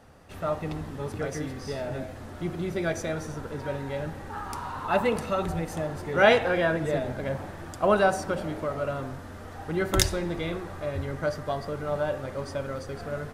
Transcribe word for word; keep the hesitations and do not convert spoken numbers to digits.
Falcon, those characters. Yeah. yeah. Do, you, do you think like Samus is, is better than Ganon? I think Hugs makes Samus good. Right? Okay, I think yeah. so. Okay. I wanted to ask this question before, but um, when you were first learning the game and you were impressed with Bomb Soldier and all that in like oh seven or oh six, whatever,